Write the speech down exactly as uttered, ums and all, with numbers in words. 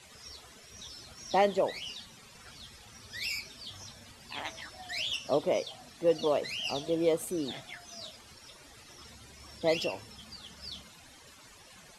Banjo. Okay, good boy. I'll give you a C. Banjo.